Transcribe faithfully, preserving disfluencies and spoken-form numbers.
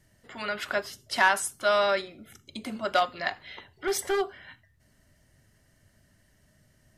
na przykład ciasto i, i tym podobne. Po prostu